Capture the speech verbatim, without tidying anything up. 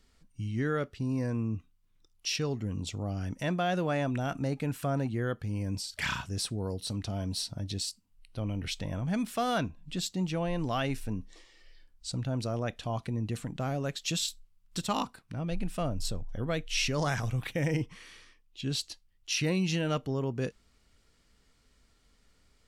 European children's rhyme. And by the way, I'm not making fun of Europeans. God, this world sometimes I just don't understand. I'm having fun, just enjoying life. And sometimes I like talking in different dialects just to talk, not making fun. So everybody chill out, okay? Just changing it up a little bit.